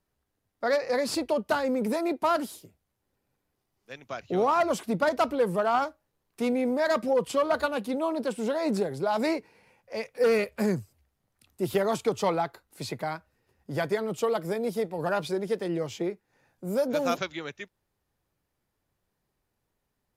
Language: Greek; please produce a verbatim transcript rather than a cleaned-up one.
Ρε, ρε εσύ το timing δεν υπάρχει. Δεν υπάρχει. Ο άλλος χτυπάει τα πλευρά την ημέρα που ο Τσόλακ ανακοινώνεται στους Rangers. Δηλαδή, ε, ε, ε, τυχερός και ο Τσόλακ φυσικά, γιατί αν ο Τσόλακ δεν είχε υπογράψει, δεν είχε τελειώσει, δεν, δεν τον... θα φεύγει με τίποτα.